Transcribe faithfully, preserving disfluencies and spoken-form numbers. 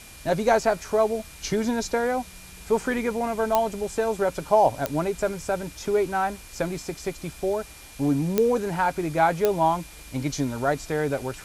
Now, if you guys have trouble choosing a stereo, feel free to give one of our knowledgeable sales reps a call at one eight seven seven, two eight nine, seven six six four. We'll be more than happy to guide you along and get you in the right stereo that works for you.